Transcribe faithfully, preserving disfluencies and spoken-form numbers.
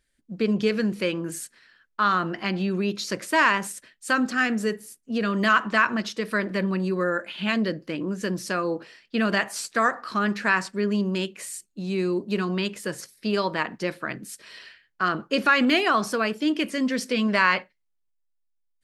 been given things um, and you reach success, sometimes it's, you know, not that much different than when you were handed things. And so, you know, that stark contrast really makes you, you know, makes us feel that difference. Um, if I may also, I think it's interesting that